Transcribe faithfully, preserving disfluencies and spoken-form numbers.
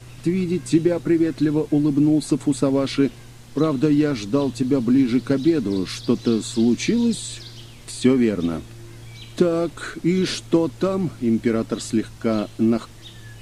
«Видеть тебя», — приветливо улыбнулся Фусаваши. «Правда, я ждал тебя ближе к обеду. Что-то случилось?» «Все верно». «Так, и что там?» — император слегка нахмурился.